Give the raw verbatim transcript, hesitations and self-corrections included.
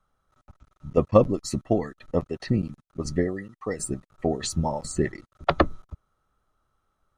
The public support of the team was very impressive for a small city.